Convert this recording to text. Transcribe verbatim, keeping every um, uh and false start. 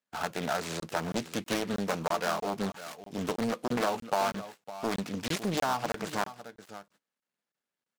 hat ihn also sozusagen mitgegeben, dann war der oben in der Umlaufbahn und in diesem Jahr hat er gesagt,